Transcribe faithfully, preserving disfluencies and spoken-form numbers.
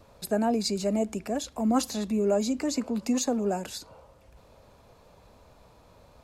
d'anàlisi genètiques o mostres biològiques i cultius cel·lulars.